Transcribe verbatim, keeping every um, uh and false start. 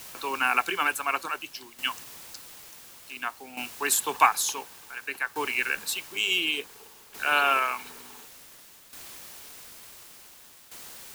la prima mezza maratona di giugno. Con questo passo Rebecca Korir, sì, qui ehm,